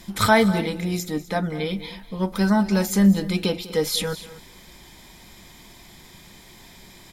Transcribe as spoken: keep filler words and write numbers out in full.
La vitrail de l'église de Tamlé représente la scène de décapitation.